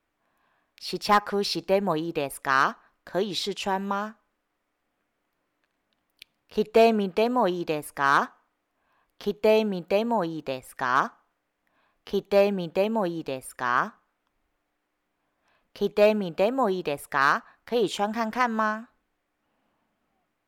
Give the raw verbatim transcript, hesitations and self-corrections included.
試着してもいいですか？可以試穿吗？着てみてもいいですか？着てみてもいいですか？着てみてもいいですか？着てみてもいいですか？可以穿看看吗？